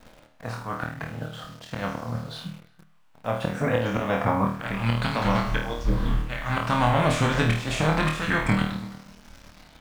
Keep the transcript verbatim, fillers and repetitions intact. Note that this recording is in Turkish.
Escort'a gidemiyorsun, şey yapamıyorsun. Ne yapacaksın? Elini ve kalmak. Ama tamam. Ama tamam ama şöyle de bir şey, şöyle de bir şey yok mu?